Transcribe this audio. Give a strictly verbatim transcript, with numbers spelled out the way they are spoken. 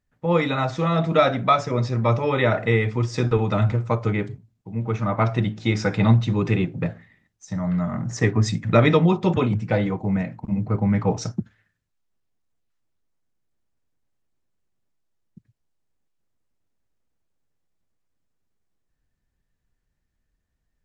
Poi la sua natura di base conservatoria è forse dovuta anche al fatto che comunque c'è una parte di Chiesa che non ti voterebbe se non sei così. La vedo molto politica io come, comunque come cosa.